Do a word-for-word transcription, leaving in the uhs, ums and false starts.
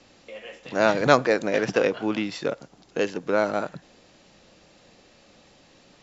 Ah, now get arrested by police ah that's the blood